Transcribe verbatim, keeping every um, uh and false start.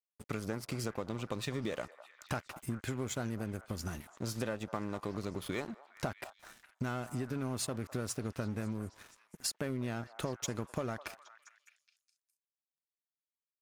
prezydenckich zakładam, że pan się wybiera. Tak, i przypuszczalnie będę w Poznaniu. Zdradzi pan, na kogo zagłosuje? Tak, na jedyną osobę, która z tego tandemu spełnia to, czego Polak